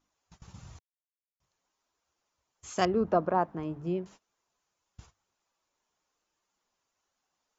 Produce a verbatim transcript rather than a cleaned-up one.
салют обратно иди